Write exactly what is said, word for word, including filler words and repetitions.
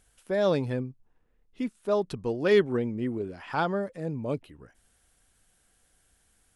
Failing him, he fell to belaboring me with a hammer and monkey wrench.